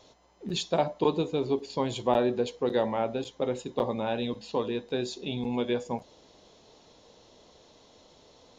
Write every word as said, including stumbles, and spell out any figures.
Listar todas as opções válidas programadas para se tornarem obsoletas em uma versão futura.